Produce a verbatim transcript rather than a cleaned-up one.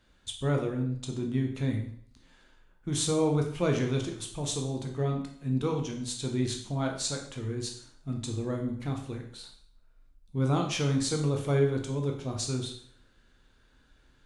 his brethren to the new king, who saw with pleasure that it was possible to grant indulgence to these quiet sectaries and to the Roman Catholics, without showing similar favour to other classes